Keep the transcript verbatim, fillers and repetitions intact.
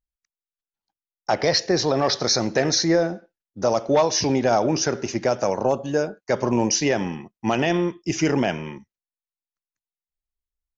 Aquesta és la nostra sentència, de la qual s'unirà un certificat al rotlle que pronunciem, manem i firmem.